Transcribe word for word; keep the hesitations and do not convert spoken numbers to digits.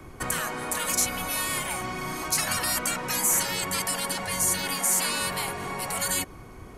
Tra le ciminiere ci arrivate e pensate ed una da pensare insieme ed una da